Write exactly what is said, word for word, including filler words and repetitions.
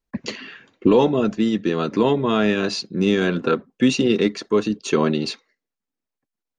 Loomad viibivad loomaaias n-ö püsiekspositsioonis.